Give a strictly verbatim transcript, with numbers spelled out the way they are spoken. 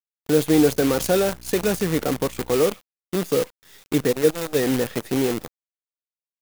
Los vinos de Marsala se clasifican por su color, dulzor y periodo de envejecimiento.